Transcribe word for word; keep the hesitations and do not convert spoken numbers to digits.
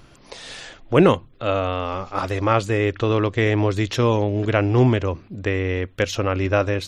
Bueno, uh, además de todo lo que hemos dicho, un gran número de personalidades